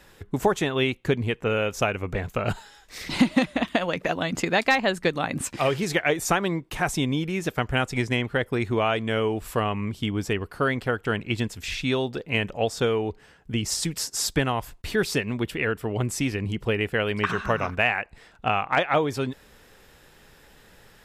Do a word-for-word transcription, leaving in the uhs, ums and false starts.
who fortunately couldn't hit the side of a bantha. I like that line too. That guy has good lines. Oh, he's Simon Kassianides, if I'm pronouncing his name correctly, who I know from, he was a recurring character in Agents of S H I E L D and also the Suits spinoff Pearson, which aired for one season. He played a fairly major ah. part on that. Uh, I, I always